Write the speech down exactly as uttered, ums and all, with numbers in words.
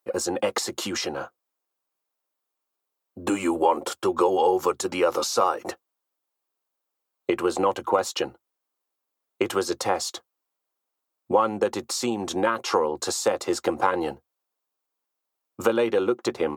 as an executioner. Do you want to go over to the other side? It was not a question. It was a test. One that it seemed natural to set his companion. Veleda looked at him